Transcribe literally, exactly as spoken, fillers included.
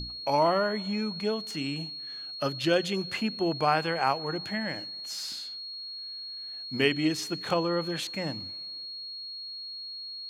Are you guilty of judging people by their outward appearance? Maybe it's the color of their skin.